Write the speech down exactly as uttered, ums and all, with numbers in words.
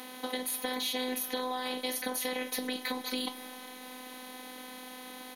of instantiations, the line is considered to be complete.